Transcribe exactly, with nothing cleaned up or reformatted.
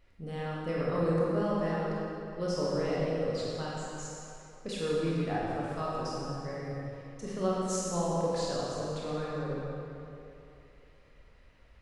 Now, they were only the well-bound, little read English classes, which were weeded out of her father's library to fill up the small bookshelves in the drawing room.